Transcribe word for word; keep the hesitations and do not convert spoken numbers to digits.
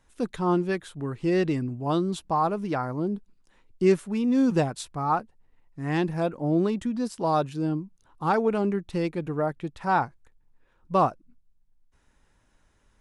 The convicts were hid in one spot of the island. If we knew that spot, and had only to dislodge them, I would undertake a direct attack. But